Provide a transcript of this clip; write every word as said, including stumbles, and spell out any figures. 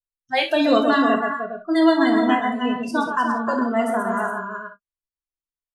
ไร้ประโยชน์มากก็เรียกว่าไงนะชอบทำมันก็ดูไร้สาระ